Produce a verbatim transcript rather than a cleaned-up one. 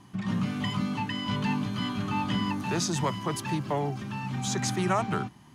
This is what puts people six feet under.